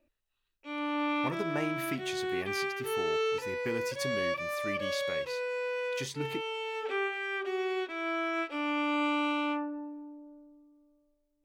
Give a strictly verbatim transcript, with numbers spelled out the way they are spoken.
One of the main features of the N sixty-four was the ability to move in three D space. Just look at